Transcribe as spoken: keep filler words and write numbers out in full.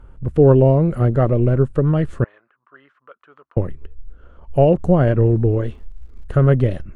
Before long, I got a letter from my friend, brief but to the point. "All quiet, old boy. Come again."